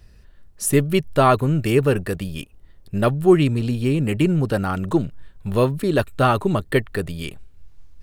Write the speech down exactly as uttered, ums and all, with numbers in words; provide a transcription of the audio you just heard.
செவ்வித் தாகுந் தேவர் கதியே நவ்வொழி மிலியே நெடின்முத நான்கும் வவ்வி லஃதாகு மக்கட் கதியே.